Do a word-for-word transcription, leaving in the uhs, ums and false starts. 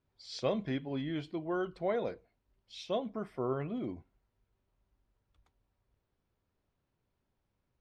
Some people use the word toilet. Some prefer loo.